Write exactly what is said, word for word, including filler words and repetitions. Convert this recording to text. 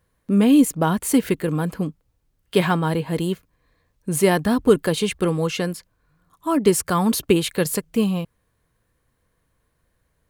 میں اس بات سے فکر مند ہوں کہ ہمارے حریف زیادہ پرکشش پروموشنز اور ڈسکاؤنٹس پیش کر سکتے ہیں۔